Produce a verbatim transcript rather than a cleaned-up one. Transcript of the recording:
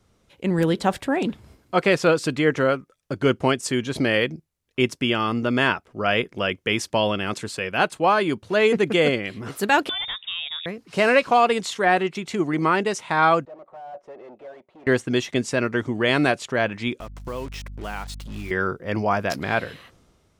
in really tough terrain. Okay, so so Deirdre, a good point Sue just made. It's beyond the map, right? Like baseball announcers say, that's why you play the game. It's about right? Candidate quality and strategy, too. Remind us how Democrats and, and Gary Peters, the Michigan senator who ran that strategy, approached last year and why that mattered.